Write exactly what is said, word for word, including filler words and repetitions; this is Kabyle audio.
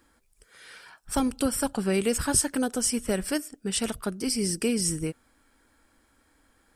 Tameṭṭut taqbaylit xas akken aṭas i terfed, maca lqedd-is yezga yezdi.